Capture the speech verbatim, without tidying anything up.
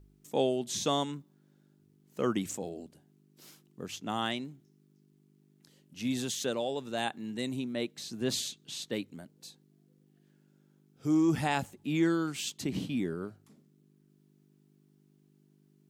fold, some thirty-fold. Verse nine, Jesus said all of that, and then he makes this statement. Who hath ears to hear,